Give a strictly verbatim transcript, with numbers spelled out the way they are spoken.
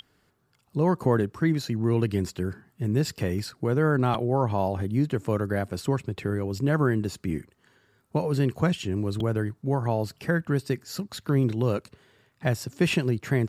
A lower court had previously ruled against her. In this case, whether or not Warhol had used her photograph as source material was never in dispute. What was in question was whether Warhol's characteristic silk-screened look had sufficiently transformed